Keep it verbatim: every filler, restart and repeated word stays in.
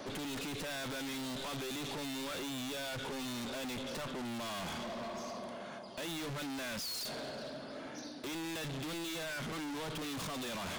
أوتوا الكتاب من قبلكم وإياكم أن اتقوا الله. أيها الناس، إن الدنيا حلوة خضرة،